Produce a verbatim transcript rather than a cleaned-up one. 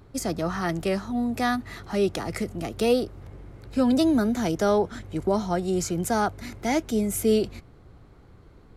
非常有限嘅空間可以解決危機。佢用英文提到，如果可以選擇，第一件事